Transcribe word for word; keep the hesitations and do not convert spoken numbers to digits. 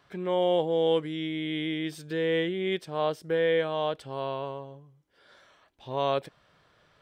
Nobis Deitas beata, Pater